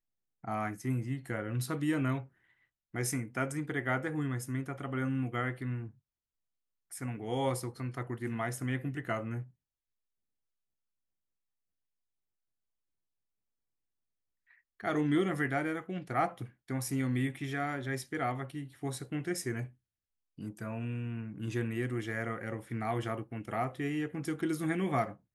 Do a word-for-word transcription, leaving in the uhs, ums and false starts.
Ah, entendi, cara. Eu não sabia, não. Mas assim, tá desempregado é ruim, mas também tá trabalhando num lugar que, não, que você não gosta ou que você não tá curtindo mais também é complicado, né? Cara, o meu, na verdade, era contrato. Então, assim, eu meio que já, já esperava que, que fosse acontecer, né? Então, em janeiro já era, era o final já do contrato e aí aconteceu que eles não renovaram.